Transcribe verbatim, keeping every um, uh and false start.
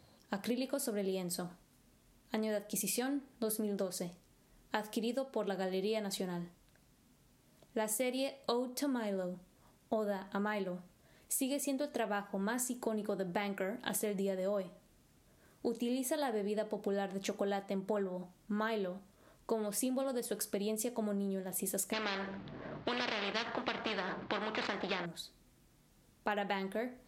Acrílico sobre lienzo. Año de adquisición dos mil doce. Adquirido por la Galería Nacional. La serie Ode to Milo, Oda a Milo, sigue siendo el trabajo más icónico de Banker hasta el día de hoy. Utiliza la bebida popular de chocolate en polvo, Milo, como símbolo de su experiencia como niño en las Islas Caimán, una realidad compartida por muchos antillanos. Para Banker,